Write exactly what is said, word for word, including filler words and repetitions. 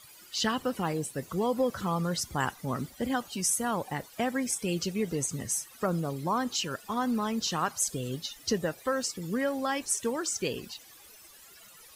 Shopify is the global commerce platform that helps you sell at every stage of your business, from the launch your online shop stage to the first real-life store stage.